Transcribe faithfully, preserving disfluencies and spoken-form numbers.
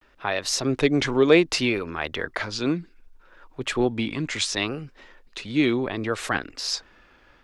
I have something to relate to you, my dear cousin, which will be interesting to you and your friends.